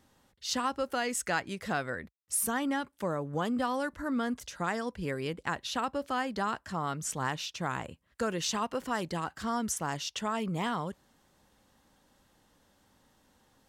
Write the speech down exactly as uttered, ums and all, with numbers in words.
Shopify's got you covered. Sign up for a one dollar per month trial period at shopify.com slash try. Go to shopify.com slash try now.